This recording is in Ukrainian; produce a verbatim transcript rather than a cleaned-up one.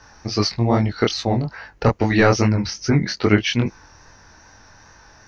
заснуванню Херсона та пов'язаним з цим історичним